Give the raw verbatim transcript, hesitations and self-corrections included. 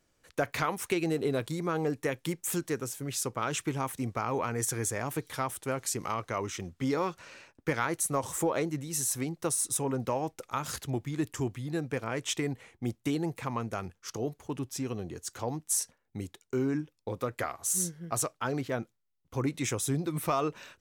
Der Kampf gegen den Energiemangel, der gipfelte, das ist für mich so beispielhaft, im Bau eines Reservekraftwerks im aargauischen Bier. Bereits noch vor Ende dieses Winters sollen dort acht mobile Turbinen bereitstehen. Mit denen kann man dann Strom produzieren und jetzt kommt's, mit Öl oder Gas. Mhm. Also eigentlich ein politischer Sündenfall.